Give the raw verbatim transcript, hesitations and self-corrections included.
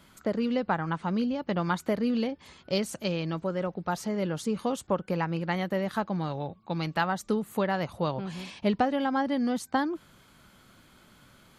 terrible para una familia, pero más terrible es eh, no poder ocuparse de los hijos porque la migraña te deja, como comentabas tú, fuera de juego. Uh-huh. El padre o la madre no están